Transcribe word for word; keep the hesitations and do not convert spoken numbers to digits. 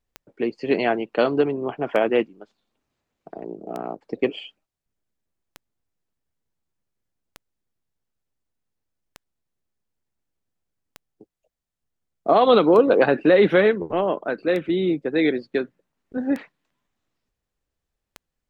بلاي ستيشن يعني الكلام ده من واحنا في اعدادي مثلا، يعني ما افتكرش. اه ما انا بقول لك هتلاقي، فاهم، اه هتلاقي في كاتيجوريز كده.